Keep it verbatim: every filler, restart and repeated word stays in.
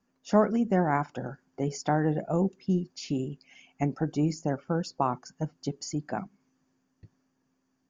Shortly thereafter, they started O P Chi and produced their first box of Gypsy gum.